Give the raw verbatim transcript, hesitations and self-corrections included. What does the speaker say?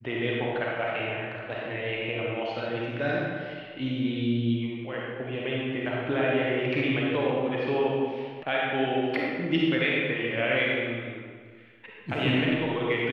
de lejos Cartagena. Cartagena es hermosa de visitar y pues obviamente las playas, el clima y todo, por eso algo diferente allá en, allá en México, porque